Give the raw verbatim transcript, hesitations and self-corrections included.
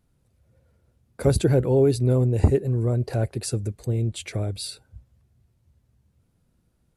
Custer had always known the hit-and-run tactics of the Plains tribes.